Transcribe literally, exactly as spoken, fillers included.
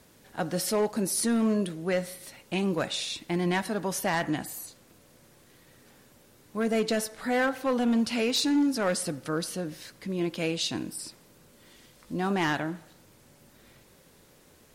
of the soul consumed with anguish and ineffable sadness? Were they just prayerful lamentations or subversive communications? No matter.